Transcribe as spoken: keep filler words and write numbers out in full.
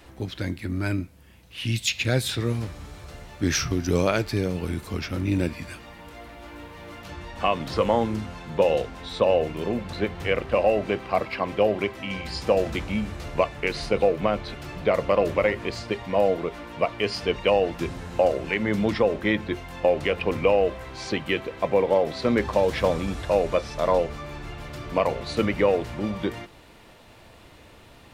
گفتن که من هیچ کس را به شجاعت آقای کاشانی ندیدم. همزمان با سال روز ارتحال پرچمدار ایستادگی و استقامت در برابر استعمار و استبداد، عالم مجاهد آیت الله سید ابوالقاسم کاشانی تاب الثری مراسم یاد بود